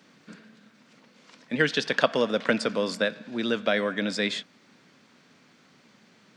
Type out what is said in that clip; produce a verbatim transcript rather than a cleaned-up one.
And here's just a couple of the principles that we live by organization.